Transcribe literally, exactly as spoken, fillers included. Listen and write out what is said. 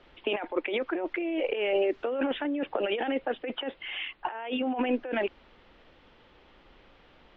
Cristina, porque yo creo que eh, todos los años cuando llegan estas fechas hay un momento en el